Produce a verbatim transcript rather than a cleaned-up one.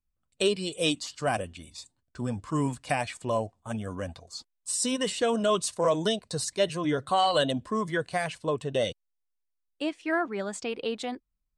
eighty-eight strategies to improve cash flow on your rentals. See the show notes for a link to schedule your call and improve your cash flow today. If you're a real estate agent,